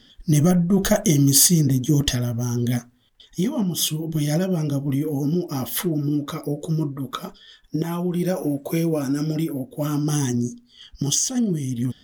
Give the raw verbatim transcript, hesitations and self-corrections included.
ne badduka emisinde gy'otalabanga. Ye Wamusu bwe yalabanga buli omu afuumuuka okumudduka n'awulira okwewaana muli okw'amaanyi. Mu ssanyu eryo